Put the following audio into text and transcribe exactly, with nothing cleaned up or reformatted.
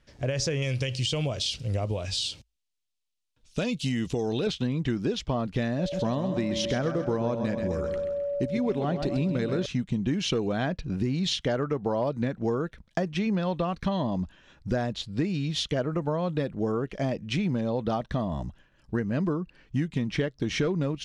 At S A N, thank you so much, and God bless. Thank you for listening to this podcast from the Scattered Abroad Network. If you would like to email us, you can do so at the Scattered Abroad Network at gmail dot com. That's the Scattered Abroad Network at gmail dot com. Remember, you can check the show notes